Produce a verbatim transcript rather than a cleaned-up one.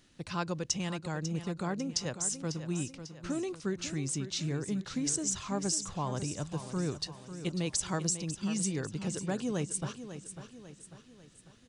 The Chicago Botanic Garden with your gardening tips for the week. Pruning fruit trees each year increases harvest quality of the fruit. It makes harvesting easier because it regulates the